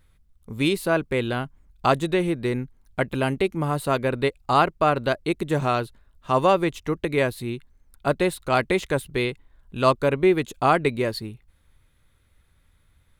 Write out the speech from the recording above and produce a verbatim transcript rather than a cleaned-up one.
ਵੀਹ ਸਾਲ ਪਹਿਲਾਂ ਅੱਜ ਦੇ ਹੀ ਦਿਨ ਅਟਲਾਂਟਿਕ ਮਹਾਸਾਗਰ ਦੇ ਆਰ ਪਾਰ ਦਾ ਇੱਕ ਜਹਾਜ਼ ਹਵਾ ਵਿੱਚ ਟੁੱਟ ਗਿਆ ਸੀ ਅਤੇ ਸਕਾਟਿਸ਼ ਕਸਬੇ ਲੌਕਰਬੀ ਵਿੱਚ ਆ ਡਿੱਗਿਆ ਸੀ।